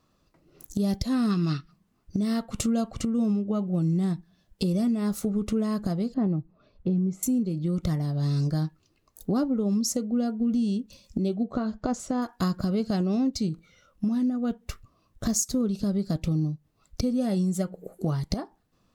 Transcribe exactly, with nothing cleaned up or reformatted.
Yataama n'akutulakutula omugwa gwonna era n'afubutula akabe kano emisinde gy'otalabanga. Wabula omusegula guli ne gukakasa akabe kano nti, mwana wattu kasita oli kabe katono teri ayinza kukukwata.